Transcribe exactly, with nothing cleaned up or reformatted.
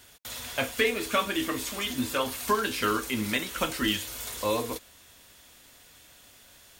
A famous company from Sweden sells furniture in many countries of